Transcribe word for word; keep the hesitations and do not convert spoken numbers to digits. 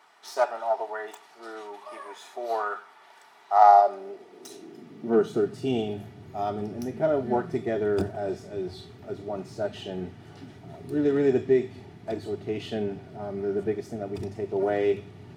seven all the way through Hebrews four, um, verse thirteen, um, and, and they kind of work together as as as one section. Uh, really, really, the big exhortation, um, the, the biggest thing that we can take away